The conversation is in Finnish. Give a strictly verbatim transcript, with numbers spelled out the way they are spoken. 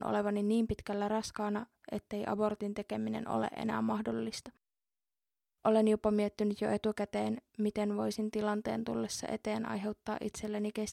olevani niin pitkällä raskaana, ettei abortin tekeminen ole enää mahdollista. Olen jopa miettinyt jo etukäteen, miten voisin tilanteen tullessa eteen aiheuttaa itselleni